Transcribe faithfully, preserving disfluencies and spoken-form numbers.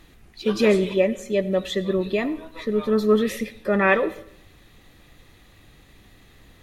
"Siedzieli więc jedno przy drugiem wśród rozłożystych konarów."